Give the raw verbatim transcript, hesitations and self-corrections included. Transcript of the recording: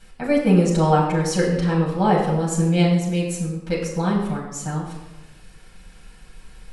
Everything is dull after a certain time of life unless a man has made some fixed line for himself.